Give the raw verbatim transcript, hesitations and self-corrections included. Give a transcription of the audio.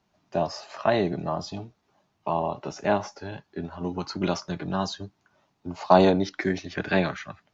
Das Freie Gymnasium war das erste in Hannover zugelassene Gymnasium in freier, nichtkirchlicher Trägerschaft.